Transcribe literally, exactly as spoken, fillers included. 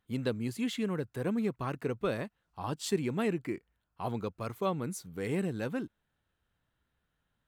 இந்த மியூசிஷியனோட திறமைய பார்க்கறப்ப ஆச்சரியமா இருக்கு. அவங்க பெர்ஃபார்மன்ஸ் வேற லெவல்.